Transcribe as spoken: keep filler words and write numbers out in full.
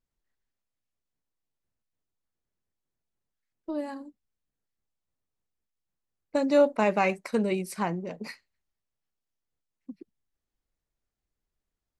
对啊，但就白白坑了一餐这样。